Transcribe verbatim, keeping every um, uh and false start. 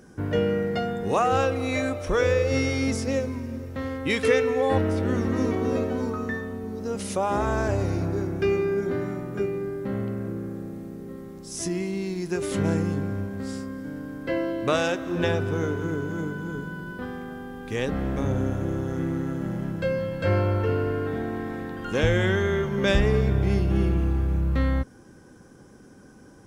While you praise him, you can walk through the fire, see the flames, but never get burned. There may